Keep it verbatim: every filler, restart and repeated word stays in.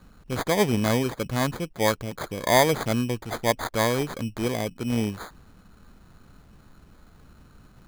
The star we know is the township vortex, where all assemble to swap stories and deal out the news.